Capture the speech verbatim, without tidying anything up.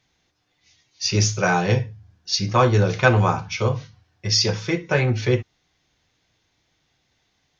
Si estrae, si toglie dal canovaccio e si affetta in fette